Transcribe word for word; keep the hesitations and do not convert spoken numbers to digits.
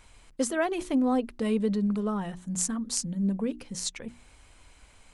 Is there anything like David and Goliath and Samson in the Greek history?